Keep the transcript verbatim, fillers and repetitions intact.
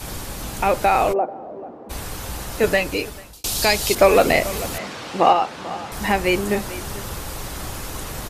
alkaa olla jotenkin kaikki tollanen vaan hävinnyt.